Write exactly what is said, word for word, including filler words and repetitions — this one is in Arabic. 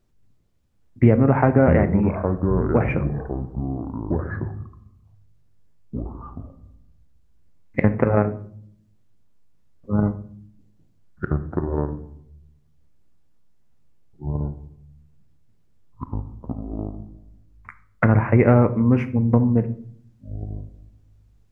بيعملوا حاجة بيعملوا يعني حاجة وحشة. يعني حاجة وحشة. يعني انت آه، انت انا الحقيقة مش منضم